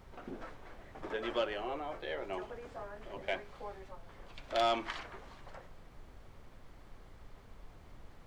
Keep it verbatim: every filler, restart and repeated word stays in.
Is anybody on out there or no? Nobody's on. Okay. Three quarters on. Um,